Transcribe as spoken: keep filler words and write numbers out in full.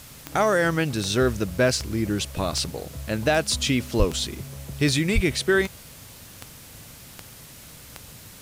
Our airmen deserve the best leaders possible, and that's Chief Flosi. His unique experience